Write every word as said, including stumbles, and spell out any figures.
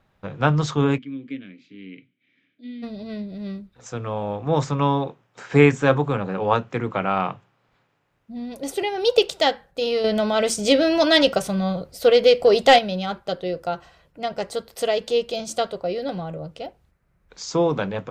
何の衝撃も受けないし、うんうんうん。その、もうそのフェーズは僕の中で終わってるから、うん、それも見てきたっていうのもあるし、自分も何かその、それでこう痛い目にあったというか、なんかちょっと辛い経験したとかいうのもあるわけ？そうだね。やっ